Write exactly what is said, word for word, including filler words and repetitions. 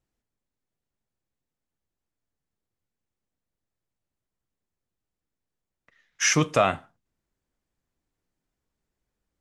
Chuta.